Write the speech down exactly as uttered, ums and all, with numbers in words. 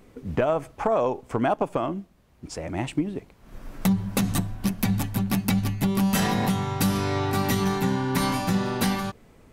Dove Pro from Epiphone and Sam Ash Music.